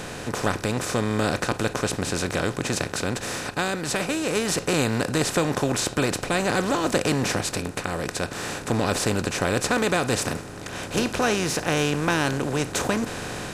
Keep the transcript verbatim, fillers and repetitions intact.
wrapping from uh, a couple of Christmases ago, which is excellent. Um, so he is in this film called Split, playing a rather interesting character from what I've seen of the trailer. Tell me about this then. He plays a man with twenty